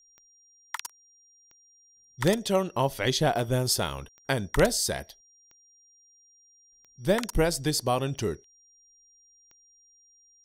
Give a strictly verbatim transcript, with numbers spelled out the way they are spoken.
Then turn off Isha Adhan sound and press Set. Then press this button to